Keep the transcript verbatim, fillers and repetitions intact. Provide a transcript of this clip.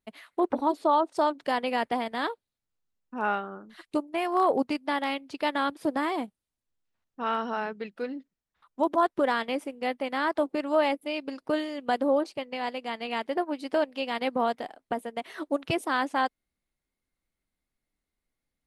वो बहुत soft soft गाने गाता है ना। हाँ तुमने वो उदित नारायण जी का नाम सुना है? हाँ हाँ बिल्कुल। वो बहुत पुराने सिंगर थे ना, तो फिर वो ऐसे बिल्कुल मदहोश करने वाले गाने गाते, तो मुझे तो उनके गाने बहुत पसंद है। उनके साथ साथ